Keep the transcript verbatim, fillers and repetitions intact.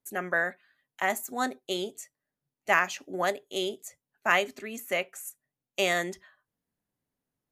number S one eight dash one eight five three six and